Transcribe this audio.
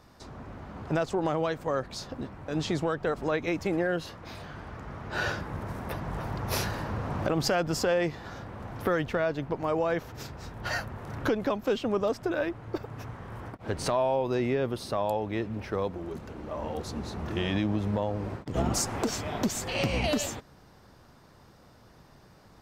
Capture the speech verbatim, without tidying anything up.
And that's where my wife works. And she's worked there for like eighteen years. And I'm sad to say, it's very tragic, but my wife couldn't come fishing with us today. It's all they ever saw, get in trouble with the law since the day he was born.